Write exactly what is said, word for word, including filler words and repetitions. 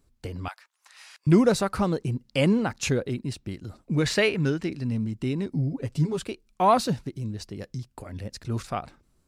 Danmark. Nu er der så kommet en anden aktør ind i spillet. U S A meddelte nemlig denne uge, at de måske også vil investere i grønlandsk luftfart.